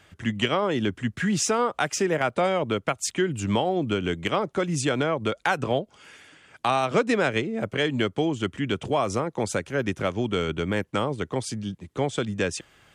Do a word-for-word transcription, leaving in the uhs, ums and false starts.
plus grand et le plus puissant accélérateur de particules du monde, le Grand Collisionneur de Hadron, a redémarré après une pause de plus de trois ans consacrée à des travaux de, de maintenance, de consolidation.